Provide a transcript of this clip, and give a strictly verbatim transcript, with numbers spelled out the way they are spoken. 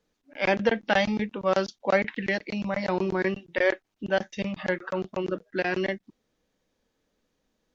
At that time it was quite clear in my own mind that the thing had come from the planet